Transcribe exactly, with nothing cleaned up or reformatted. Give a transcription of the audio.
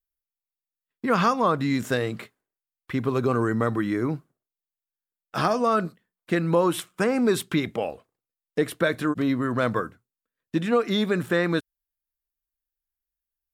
You know, how long do you think people are going to remember you? How long can most famous people expect to be remembered? Did you know even famous